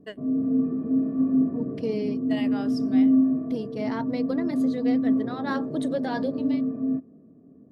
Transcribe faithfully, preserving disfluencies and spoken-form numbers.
Okay. रहेगा उसमें। ठीक है, आप मेरे को ना मैसेज वगैरह कर देना, और आप कुछ बता दो कि मैं